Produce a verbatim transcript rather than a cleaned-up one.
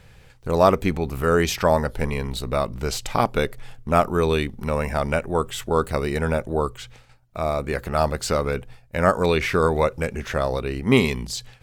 There are a lot of people with very strong opinions about this topic, not really knowing how networks work, how the internet works, uh, the economics of it, and aren't really sure what net neutrality means.